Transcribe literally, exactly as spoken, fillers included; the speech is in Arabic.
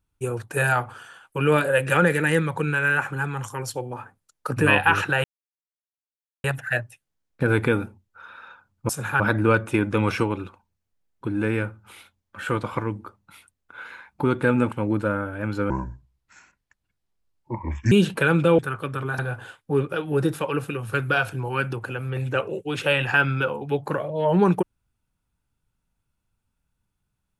وبتاع. واللي هو رجعوني يا جدعان ايام ما كنا لا نحمل هما خالص، والله كنت بقى اه احلى ايام في حياتي. كده كده. بس الحال. واحد دلوقتي قدامه شغل، كلية، مشروع تخرج، كل الكلام ده مش موجود أيام زمان. مفيش الكلام ده، لا قدر الله حاجه و- وتدفع الوف الالوفات بقى في المواد وكلام من ده، وشايل هم وبكره، وعموما